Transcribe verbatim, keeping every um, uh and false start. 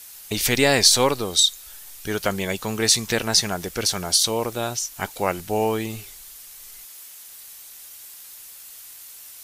Hay feria de sordos, pero también hay Congreso Internacional de Personas Sordas, a cual voy.